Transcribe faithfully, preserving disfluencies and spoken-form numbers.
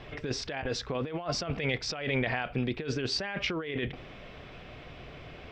the status quo. They want something exciting to happen because they're saturated